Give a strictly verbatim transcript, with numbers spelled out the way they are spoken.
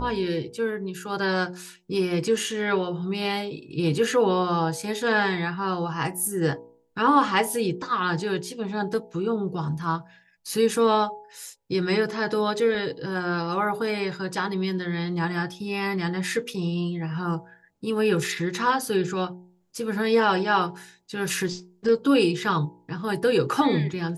话，也就是你说的，也就是我旁边，也就是我先生，然后我孩子，然后孩子也大了，就基本上都不用管他，所以说也没有太多，就是呃，偶尔会和家里面的人聊聊天，聊聊视频，然后因为有时差，所以说基本上要要就是时间都对上，然后都有空这嗯。样。